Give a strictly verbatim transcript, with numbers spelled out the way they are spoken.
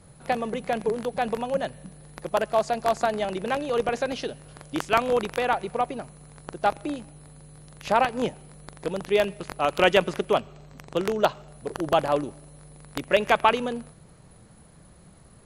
akan memberikan peruntukan pembangunan kepada kawasan-kawasan yang dimenangi oleh Barisan Nasional di Selangor, di Perak, di Pulau Pinang. Tetapi syaratnya Kementerian uh, Kerajaan Persekutuan perlulah berubah dahulu di peringkat parlimen